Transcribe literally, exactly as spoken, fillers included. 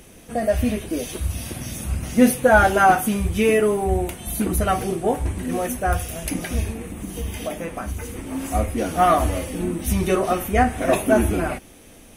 En la Filipinas. Justa la Singero Sirusalam Urbo, como estas Alfian. Ah, Singero Alfian.